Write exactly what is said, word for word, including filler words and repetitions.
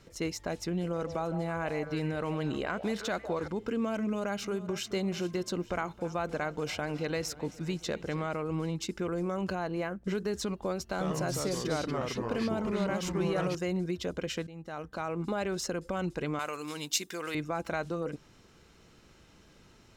stațiunilor balneare din România, Mircea Corbu, primarul orașului Bușteni, județul Prahova, Dragoș Angelescu, viceprimarul municipiului Mangalia, județul Constanța, Sergiu Armașu, primarul orașului Ialoveni, vicepreședinte al Calm, Marius Răpan, primarul municipiului Vatra Dorni.